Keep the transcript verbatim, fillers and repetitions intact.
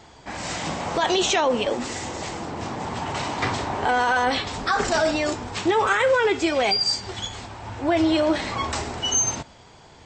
Let me show you. Uh, I'll show you. No, I want to do it. When you...